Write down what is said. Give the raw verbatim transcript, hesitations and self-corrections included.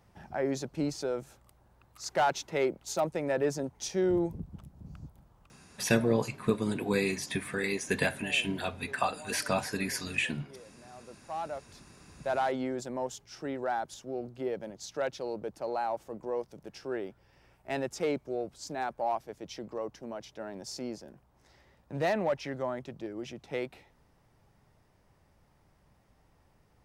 I use a piece of Scotch tape, something that isn't too... Several equivalent ways to phrase the definition of viscosity solution. Now the product that I use in most tree wraps will give and it stretch a little bit to allow for growth of the tree. And the tape will snap off if it should grow too much during the season. And then what you're going to do is you take